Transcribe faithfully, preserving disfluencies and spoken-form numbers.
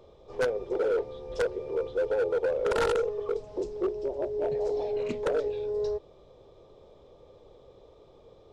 Franz Welks talking to himself all the while. Nice.